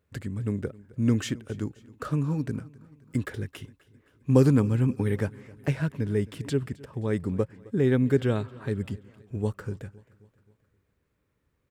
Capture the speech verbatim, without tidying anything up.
ꯑꯗꯨꯒꯤ ꯃꯅꯨꯡꯗ ꯅꯨꯡꯁꯤꯠ ꯑꯗꯨ ꯈꯪꯍꯧꯗꯅ ꯏꯪꯈꯠꯂꯛꯈꯤ, ꯃꯗꯨꯅ ꯃꯔꯝ ꯑꯣꯏꯔꯒ ꯑꯩꯍꯥꯛꯅ ꯂꯩꯈꯤꯗ꯭ꯔꯕꯒꯤ ꯊꯋꯥꯏꯒꯨꯝꯕ ꯂꯩꯔꯝꯒꯗ꯭ꯔꯥ ꯍꯥꯏꯕꯒꯤ ꯋꯥꯈꯜꯗ꯫